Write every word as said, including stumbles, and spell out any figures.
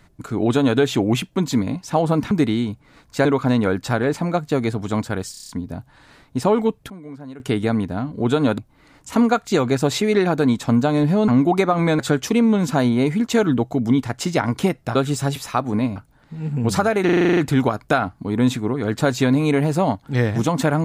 그 오전 여덟 시 오십 분쯤에 사 호선 탐들이 지하로 가는 열차를 삼각지역에서 무정차를 했습니다. 이 서울교통공사는 이렇게 얘기합니다. 오전 여덟 시 삼각지역에서 시위를 하던 이 전장현 회원 당고개 방면철 출입문 사이에 휠체어를 놓고 문이 닫히지 않게 했다. 여덟 시 사십사 분에 뭐 사다리를 들고 왔다. 뭐 이런 식으로 열차 지연 행위를 해서 예. 무정차를 한